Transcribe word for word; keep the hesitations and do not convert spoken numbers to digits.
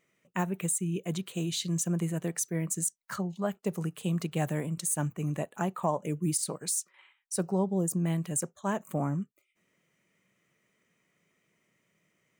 advocacy, education, some of these other experiences collectively came together into something that I call a resource. So Global is meant as a platform